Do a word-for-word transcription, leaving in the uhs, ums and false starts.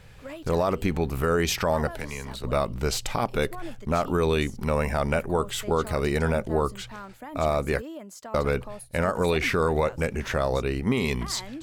There are a lot of people with very strong opinions about this topic, not really knowing how networks work, how the internet works, uh, the of it, and aren't really sure what net neutrality means.